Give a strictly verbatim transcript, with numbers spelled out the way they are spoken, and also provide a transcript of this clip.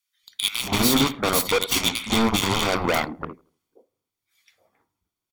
I nudi sono posti vicini gli uni agli altri.